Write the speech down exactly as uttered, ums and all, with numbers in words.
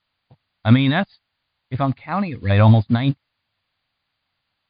I mean, that's, if I'm counting it right, almost nine,